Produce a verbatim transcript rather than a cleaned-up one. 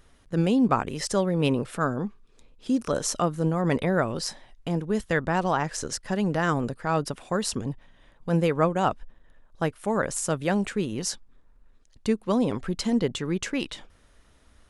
the main body still remaining firm, heedless of the Norman arrows, and with their battle axes cutting down the crowds of horsemen when they rode up, like forests of young trees, Duke William pretended to retreat.